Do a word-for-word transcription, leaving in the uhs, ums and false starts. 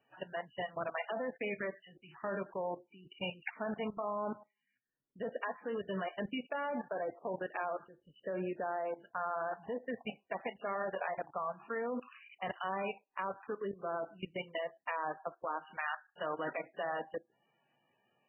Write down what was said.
to mention one of my other favorites is the Heart of Gold Sea Change Cleansing Balm. This actually was in my empties bag, but I pulled it out just to show you guys. Uh, this is the second jar that I have gone through, and I absolutely love using this as a flash mask. So like I said, just